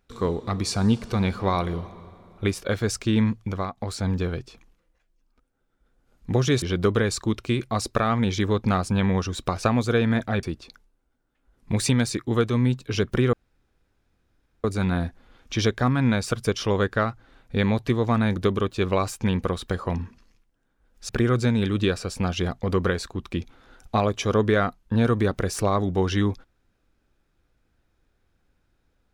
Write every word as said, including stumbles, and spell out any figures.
aby sa nikto nechválil. List Efeským dva osem deväť. Božie, že dobré skutky a správny život nás nemôžu spásť. Samozrejme aj piť. Musíme si uvedomiť, že prirodzené, čiže kamenné srdce človeka je motivované k dobrote vlastným prospechom. Prirodzení ľudia sa snažia o dobré skutky, ale čo robia, nerobia pre slávu Božiu,